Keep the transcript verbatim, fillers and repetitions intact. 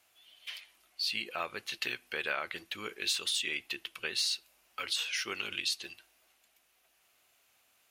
Sie arbeitete bei der Agentur Associated Press als Journalistin.